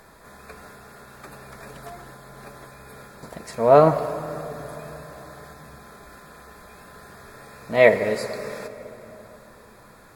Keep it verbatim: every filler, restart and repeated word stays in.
Takes it a while. There it goes.